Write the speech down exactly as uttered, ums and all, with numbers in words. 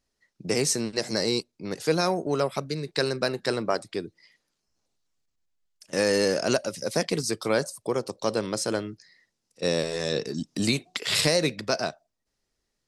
بحيث ان احنا ايه نقفلها، ولو حابين نتكلم بقى نتكلم بعد كده. آه لا، فاكر ذكريات في كرة القدم مثلا آه ليك خارج بقى